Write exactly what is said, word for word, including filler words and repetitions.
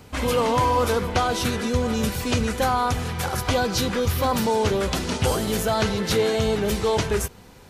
Colore, baci di un'infinità, la spiaggia per fa amore, voglio sali in cielo in coppe.